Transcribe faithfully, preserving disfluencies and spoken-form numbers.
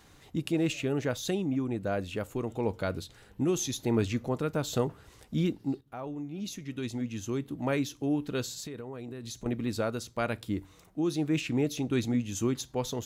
e que neste ano já cem mil unidades já foram colocadas nos sistemas de contratação e ao início de dois mil e dezoito mais outras serão ainda disponibilizadas para que os investimentos em dois mil e dezoito possam